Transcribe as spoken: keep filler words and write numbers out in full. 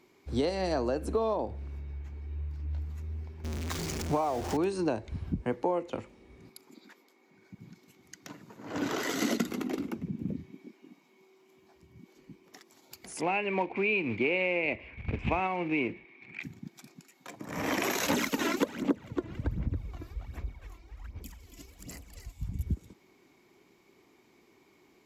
Yeah, let's go! Wow, who is the reporter? Lightning McQueen, yeah! We found it!